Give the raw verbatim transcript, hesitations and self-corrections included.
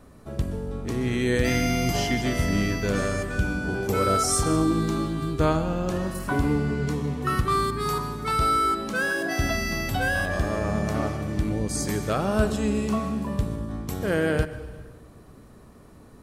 E enche de vida o coração da flor. A mocidade é